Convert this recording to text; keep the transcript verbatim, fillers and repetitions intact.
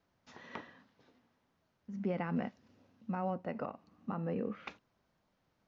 Zbieramy. Mało tego, mamy już